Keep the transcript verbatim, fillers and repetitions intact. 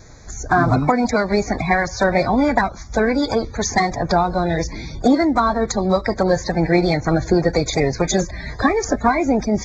Um, mm-hmm. According to a recent Harris survey, only about thirty-eight percent of dog owners even bother to look at the list of ingredients on the food that they choose, which is kind of surprising considering